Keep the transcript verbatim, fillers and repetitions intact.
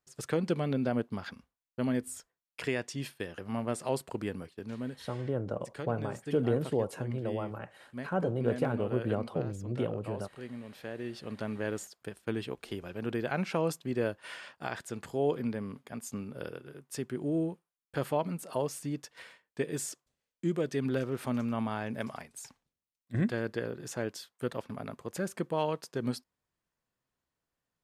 Was könnte man denn damit machen, wenn man jetzt kreativ wäre, wenn man was ausprobieren möchte？商店的外卖，就连锁餐厅的外卖，它的那个价格会比较透明一点，我觉得。Und fertig und dann wäre das völlig okay, weil wenn du dir anschaust, wie der A achtzehn Pro in dem ganzen äh, C P U-Performance aussieht, der ist über dem Level von einem normalen M eins. Mhm. Der, der ist halt, wird auf einem anderen Prozess gebaut, der müsste